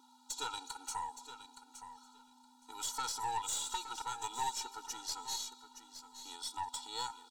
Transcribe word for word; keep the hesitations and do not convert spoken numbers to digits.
Still in control. Still in control. It was first of all a statement about the Lordship of Jesus. He is not here.